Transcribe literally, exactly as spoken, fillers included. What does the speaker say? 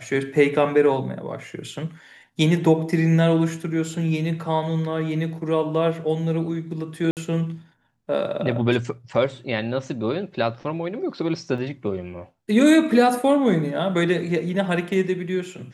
başlıyoruz. Peygamber olmaya başlıyorsun. Yeni doktrinler oluşturuyorsun, yeni kanunlar, yeni kurallar, onları uygulatıyorsun. Ee, Ne bu böyle f- first yani nasıl bir oyun? Platform oyunu mu yoksa böyle stratejik bir oyun mu? yo yo platform oyunu ya. Böyle y- yine hareket edebiliyorsun.